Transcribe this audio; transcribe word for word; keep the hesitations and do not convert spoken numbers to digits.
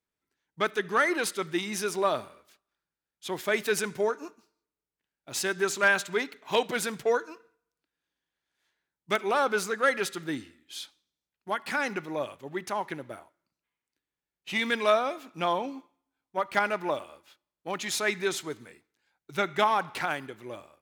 But the greatest of these is love. So faith is important. I said this last week. Hope is important. But love is the greatest of these. What kind of love are we talking about? Human love? No. What kind of love? Won't you say this with me? The God kind of love.